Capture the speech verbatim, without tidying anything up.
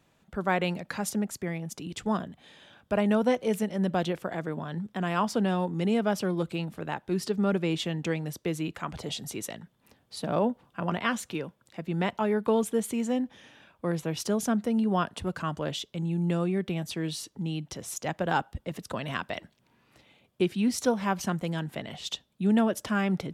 providing a custom experience to each one. But I know that isn't in the budget for everyone, and I also know many of us are looking for that boost of motivation during this busy competition season. So I want to ask you, have you met all your goals this season? Or is there still something you want to accomplish and you know your dancers need to step it up if it's going to happen? If you still have something unfinished, you know it's time to